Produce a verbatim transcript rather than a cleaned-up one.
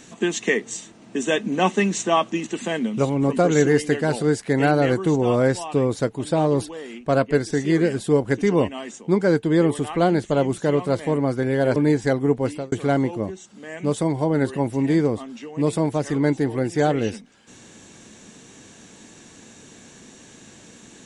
Lo notable de este caso es que nada detuvo a estos acusados para perseguir su objetivo. Nunca detuvieron sus planes para buscar otras formas de llegar a unirse al grupo Estado Islámico. No son jóvenes confundidos, no son fácilmente influenciables.